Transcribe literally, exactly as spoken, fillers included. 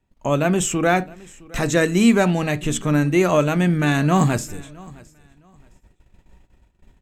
عالم صورت تجلی و منعکس کننده عالم معنا هستش.